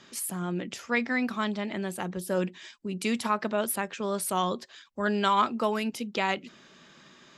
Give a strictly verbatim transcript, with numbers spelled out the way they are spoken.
some triggering content in this episode. We do talk about sexual assault. We're not going to get